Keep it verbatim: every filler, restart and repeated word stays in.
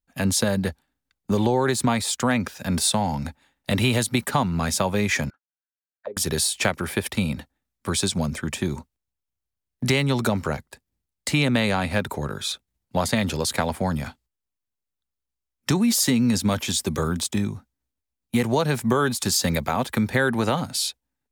and said, "The Lord is my strength and song, and he has become my salvation." Exodus chapter fifteen, verses one through two. Daniel Gumprecht, T M A I Headquarters, Los Angeles, California. Do we sing as much as the birds do? Yet what have birds to sing about compared with us?